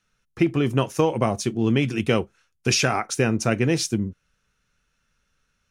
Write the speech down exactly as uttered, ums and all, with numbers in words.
people who've not thought about it will immediately go, the shark's the antagonist. And